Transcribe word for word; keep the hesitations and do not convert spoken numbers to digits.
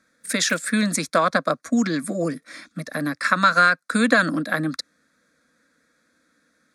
Fische fühlen sich dort aber pudelwohl, mit einer Kamera, Ködern und einem